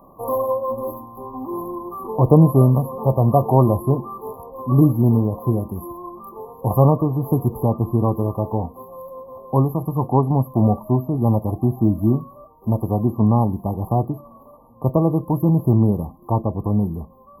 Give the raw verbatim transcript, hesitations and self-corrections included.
Όταν η βόμβα καταντά κόλασε, λίγη είναι η αξία της. Ο θάνατος δεν στέκει πια το χειρότερο κακό. Όλος αυτός ο κόσμος που μοχθούσε για να καρπίσει η γη, να καταντήσουν άλλοι τα αγαθά της, κατάλαβε πως δεν είχε μοίρα κάτω από τον ήλιο.